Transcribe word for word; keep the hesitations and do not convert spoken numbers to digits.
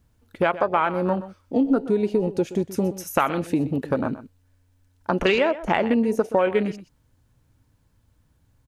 Körperwahrnehmung und natürliche Unterstützung zusammenfinden können. Andrea teilt in dieser Folge nicht